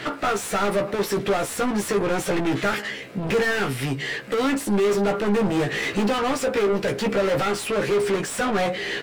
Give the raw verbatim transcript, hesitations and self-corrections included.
passava por situação de segurança alimentar grave, antes mesmo da pandemia. Então a nossa pergunta aqui, para levar a sua reflexão, é: